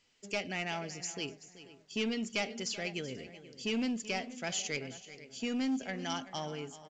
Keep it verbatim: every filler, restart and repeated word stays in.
get nine hours of sleep. Humans get dysregulated. Humans get frustrated. Humans are not always